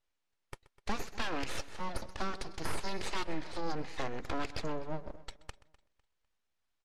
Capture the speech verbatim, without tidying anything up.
This forest forms part of the Saint Adam Helen Fund Electoral Ward.